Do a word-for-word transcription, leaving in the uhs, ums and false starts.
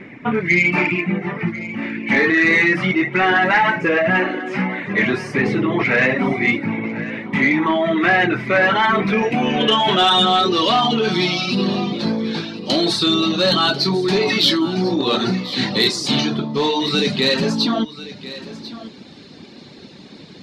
J'ai des idées plein la tête et je sais ce dont j'ai envie. Tu m'emmènes faire un tour dans ma grande ville. On se verra tous les jours. Et si je te pose des questions,